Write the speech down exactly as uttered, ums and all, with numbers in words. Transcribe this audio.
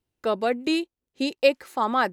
कबड्डी ही एक फामाद